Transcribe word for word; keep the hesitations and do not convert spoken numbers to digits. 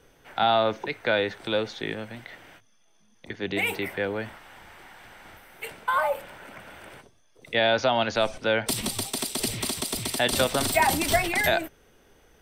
Uh, thick guy is close to you, I think. If you didn't T P away. Yeah, someone is up there. Headshot him. Yeah, he's right here. Yeah.